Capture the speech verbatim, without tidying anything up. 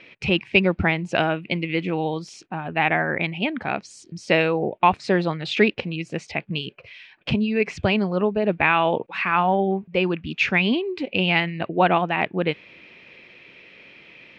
take fingerprints of individuals uh, that are in handcuffs. So officers on the street can use this technique. Can you explain a little bit about how they would be trained and what all that would